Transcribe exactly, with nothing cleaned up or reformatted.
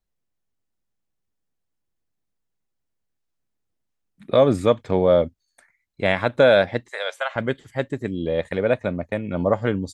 اه بالظبط. هو يعني حتى حته، بس انا حبيته في حته ال- خلي بالك لما كان لما راحوا